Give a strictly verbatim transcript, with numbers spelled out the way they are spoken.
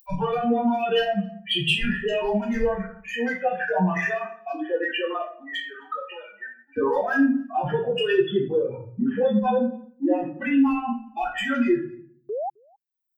Apărăm și cinstea românilor și uitați cam așa am selecționat niște jucători de români, am făcut o echipă de fotbal, iar prima acțiune